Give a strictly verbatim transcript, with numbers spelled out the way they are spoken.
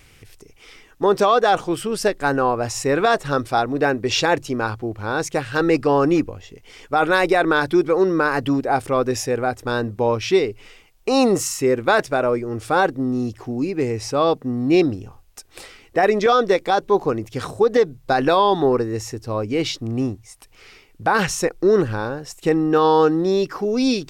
منتها در خصوص غنا و ثروت هم فرمودن به شرطی محبوب هست که همگانی باشه، ورنه اگر محدود به اون معدود افراد ثروتمند باشه، این ثروت برای اون فرد نیکویی به حساب نمیاد. در اینجا هم دقت بکنید که خود بلا مورد ستایش نیست. بحث اون هست که نانیکویی